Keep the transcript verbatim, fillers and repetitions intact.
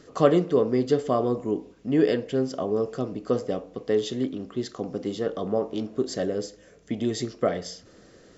According to a major farmer group, new entrants are welcome because they potentially increase competition among input sellers, reducing price.